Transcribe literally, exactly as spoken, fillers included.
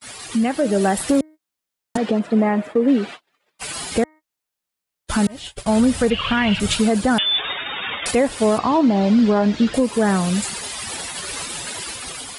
Nevertheless, they against a man's belief. They were punished only for the crimes which he had done. Therefore, all men were on equal grounds.